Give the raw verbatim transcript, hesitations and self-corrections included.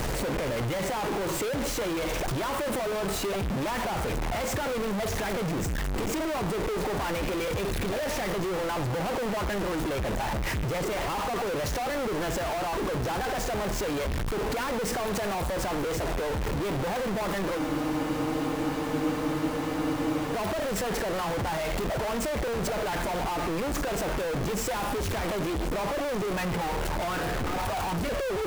Expected है, जैसे आपको सेल्स चाहिए या फिर फॉलोअर्स चाहिए या ट्रैफिक। एच का मीनिंग है स्ट्रैटेजीज। किसी भी ऑब्जेक्टिव को पाने के लिए एक क्लियर स्ट्रैटेजी होना बहुत इंपॉर्टेंट रोल प्ले करता है। जैसे आपका कोई रेस्टोरेंट बिजनेस है और आपको ज्यादा कस्टमर्स चाहिए तो क्या डिस्काउंट्स एंड ऑफर्स आप दे सकते हो, ये बहुत इंपॉर्टेंट रोल। प्रॉपर रिसर्च करना होता है कि कौन से टूल्स या प्लेटफॉर्म आप यूज कर सकते हो जिससे आपकी स्ट्रैटेजी प्रॉपर इंप्लीमेंट हो और ऑब्जेक्टिव